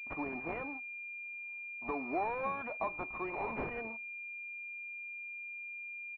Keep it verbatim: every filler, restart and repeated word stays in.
between him, the word of the creation,